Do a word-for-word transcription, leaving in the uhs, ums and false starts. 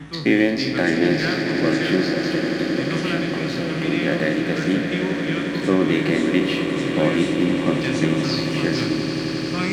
Experience kindness towards their delicacy so they can reach for eating convenience.